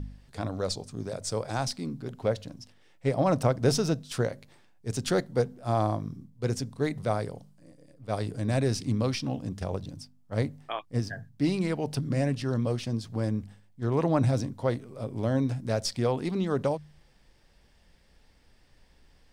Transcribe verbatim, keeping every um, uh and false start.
kind of wrestle through that. So asking good questions. Hey, I want to talk, this is a trick. It's a trick, but um, but it's a great value, value, and that is emotional intelligence, right? Oh, okay. Is being able to manage your emotions when your little one hasn't quite uh, learned that skill, even your adult.